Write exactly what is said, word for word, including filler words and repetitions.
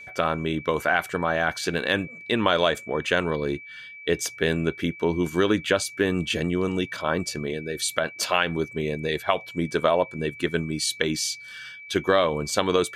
on me both after my accident and in my life more generally. It's been the people who've really just been genuinely kind to me, and they've spent time with me, and they've helped me develop, and they've given me space to grow. And some of those